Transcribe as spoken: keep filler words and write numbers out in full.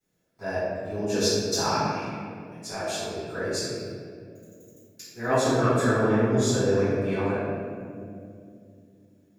that you'll just die. It's absolutely crazy. They're also nocturnal animals, so they wake up beyond